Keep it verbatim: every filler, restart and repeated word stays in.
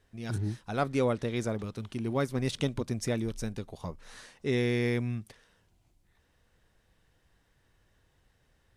נניח, עליו דיהו על טריז הליברטון, כי לווייזמן יש כן פוטנציאל להיות סנטר כוכב.